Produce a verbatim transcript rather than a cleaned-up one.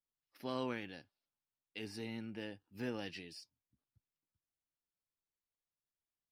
Florida is in the Villages.